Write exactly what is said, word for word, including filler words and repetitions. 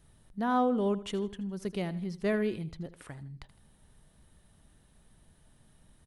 Now Lord Chiltern was again his very intimate friend.